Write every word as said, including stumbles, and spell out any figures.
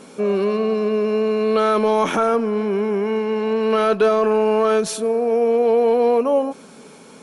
أن محمد رسول